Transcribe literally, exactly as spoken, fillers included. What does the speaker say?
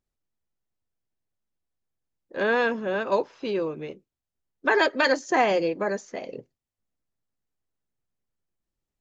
Aham, ou filme. Bora, bora série, bora série.